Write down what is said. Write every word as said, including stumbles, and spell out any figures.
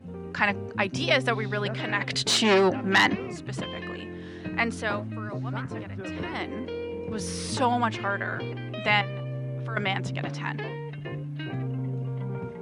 kind of ideas that we really connect to men specifically. And so for a woman to get a ten was so much harder than for a man to get a ten.